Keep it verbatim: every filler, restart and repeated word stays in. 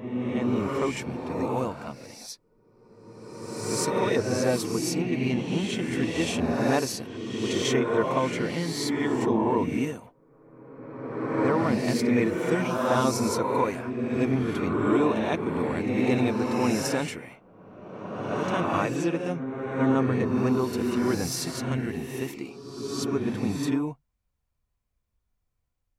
and the encroachment of the oil companies. The Sequoia possessed what seemed to be an ancient tradition of medicine, which had shaped their culture and spiritual worldview. There were an estimated thirty thousand Sequoia living between Peru and Ecuador at the beginning of the twentieth century. By the time I visited them, their number had dwindled to fewer than six hundred fifty, split between two